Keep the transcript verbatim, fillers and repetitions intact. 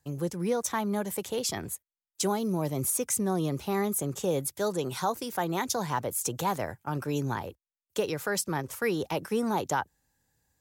with real-time notifications. Join more than six million parents and kids building healthy financial habits together on Greenlight. Get your first month free at greenlight dot com.